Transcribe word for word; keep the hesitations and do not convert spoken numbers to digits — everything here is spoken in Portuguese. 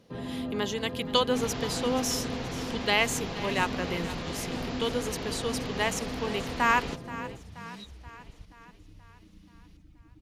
Imagina que todas as pessoas pudessem olhar para dentro de si, que todas as pessoas pudessem conectar